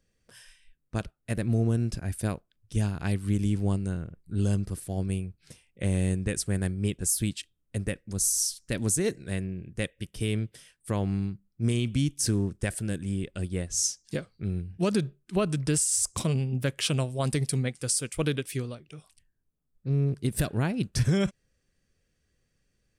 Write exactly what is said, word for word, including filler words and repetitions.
But at that moment, I felt, yeah, I really want to learn performing. And that's when I made the switch. And that was that was it. And that became from maybe to definitely a yes. Yeah. Mm. What did what did this conviction of wanting to make the switch, what did it feel like though? Mm, it felt right.